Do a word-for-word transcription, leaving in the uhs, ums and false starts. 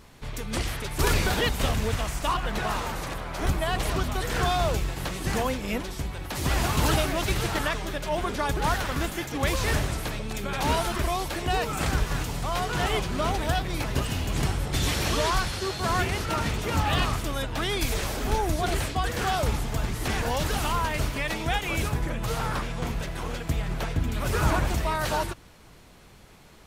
Hits him with a stopping block. Connects with the throw. Going in? Were they looking to connect with an overdrive arc from this situation? Oh, the throw connects. Oh, they blow heavy. Rock super hard incoming. Excellent read. Ooh, what a smart throw. Both sides getting ready. Cut the fireball.